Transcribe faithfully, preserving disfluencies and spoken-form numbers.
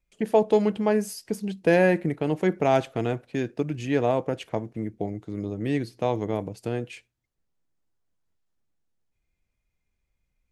que faltou muito mais questão de técnica, não foi prática, né? Porque todo dia lá eu praticava ping-pong com os meus amigos e tal, jogava bastante.